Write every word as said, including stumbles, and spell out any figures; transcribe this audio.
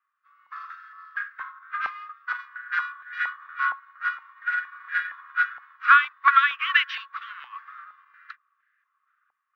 Time for my energy core!